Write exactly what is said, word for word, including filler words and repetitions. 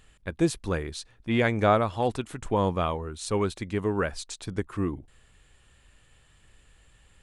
At this place, the Jangada halted for twelve hours so as to give a rest to the crew.